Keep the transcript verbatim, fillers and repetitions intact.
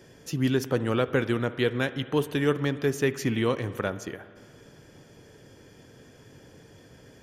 civil española perdió una pierna y posteriormente se exilió en Francia.